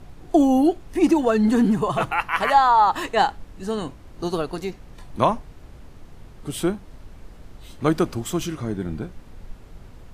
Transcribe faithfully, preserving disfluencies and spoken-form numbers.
오, 비디오 완전 좋아. 가자. 야, 유선우, 너도 갈 거지? 나? 글쎄, 나 이따 독서실 가야 되는데.